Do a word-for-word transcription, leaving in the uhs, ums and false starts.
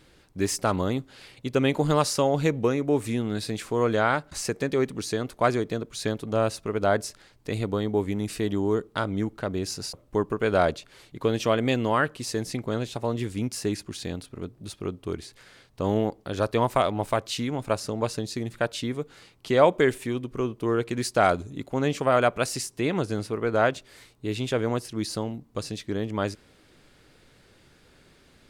desse tamanho, e também com relação ao rebanho bovino, né? Se a gente for olhar, setenta e oito por cento, quase oitenta por cento das propriedades tem rebanho bovino inferior a mil cabeças por propriedade. E quando a gente olha menor que cento e cinquenta, a gente está falando de vinte e seis por cento dos produtores. Então, já tem uma, uma fatia, uma fração bastante significativa, que é o perfil do produtor aqui do estado. E quando a gente vai olhar para sistemas dentro dessa propriedade, e a gente já vê uma distribuição bastante grande, mais